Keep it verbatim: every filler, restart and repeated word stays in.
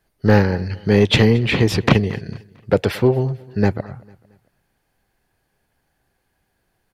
Man may change his opinion, but the fool never.